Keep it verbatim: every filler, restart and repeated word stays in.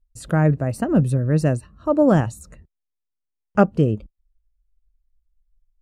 described by some observers as Hubble-esque. Update.